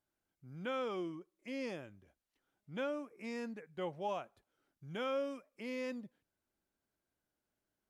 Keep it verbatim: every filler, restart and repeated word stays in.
No end. No end to what? No end